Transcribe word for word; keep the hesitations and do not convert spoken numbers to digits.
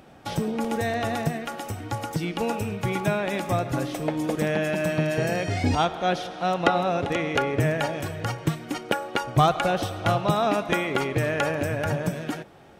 জীবন বিনায় বাধা সুর এক, আকাশ আমাদের এক, বাতাস আমাদের এক।